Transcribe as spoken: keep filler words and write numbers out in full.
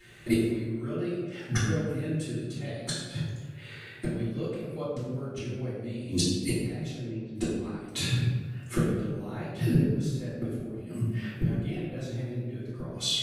If we really drill into the text and we look at what the word joy means, it actually means delight. For the delight that was set before him. Now again, it doesn't have anything to do with the cross.